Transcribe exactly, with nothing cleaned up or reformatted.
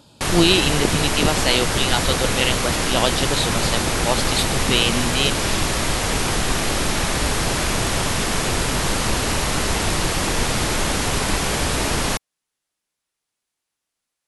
Qui in definitiva sei obbligato a dormire in questi lodge che sono sempre posti stupendi.